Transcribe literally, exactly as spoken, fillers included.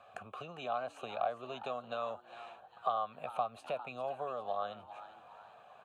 completely honestly, I really don't know um, if I'm stepping over a line